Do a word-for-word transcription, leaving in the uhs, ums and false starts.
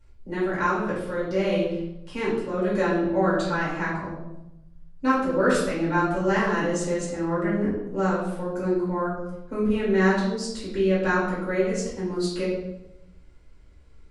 Never out of it for a day, can't load a gun or tie a hackle. Not the worst thing about the lad is his inordinate love for Glencore, whom he imagines to be about the greatest and most gifted